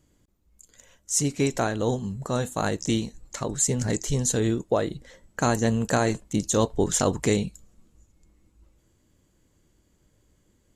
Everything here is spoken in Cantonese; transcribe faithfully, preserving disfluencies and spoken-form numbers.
司機大佬唔該快啲，頭先喺天水圍嘉欣街跌左部手機